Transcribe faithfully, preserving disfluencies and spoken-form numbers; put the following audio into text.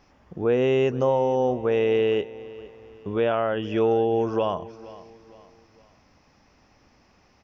We know we where you run.